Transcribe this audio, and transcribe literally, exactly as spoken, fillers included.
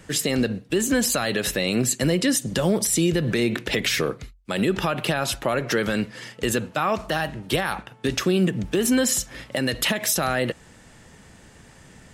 understand the business side of things, and they just don't see the big picture. My new podcast, Product Driven, is about that gap between business and the tech side.